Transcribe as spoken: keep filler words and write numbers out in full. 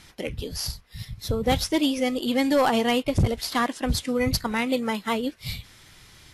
reduce. So that's the reason, even though I write a select star from students command in my Hive,